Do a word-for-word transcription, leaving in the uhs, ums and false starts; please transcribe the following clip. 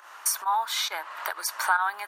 small ship that was plowing its